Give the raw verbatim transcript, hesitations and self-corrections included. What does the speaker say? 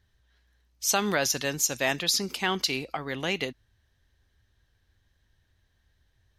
Some residents of Anderson County are related